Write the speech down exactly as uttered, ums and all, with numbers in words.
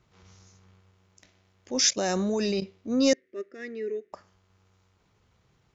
пошлая молли нет пока не рок